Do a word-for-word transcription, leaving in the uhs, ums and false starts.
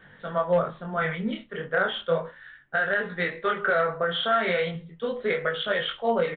самого, самой министры, да, что разве только большая институция, большая школа